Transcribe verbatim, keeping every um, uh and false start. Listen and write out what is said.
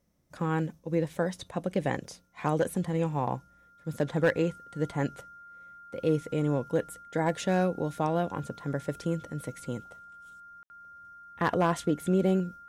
Con will be the first public event held at Centennial Hall from September eighth to the tenth. The eighth annual Glitz Drag Show will follow on September fifteenth and sixteenth. At last week's meeting,